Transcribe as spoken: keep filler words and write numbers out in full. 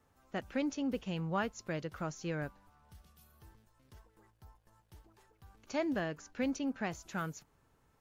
that printing became widespread across Europe. Gutenberg's printing press transformed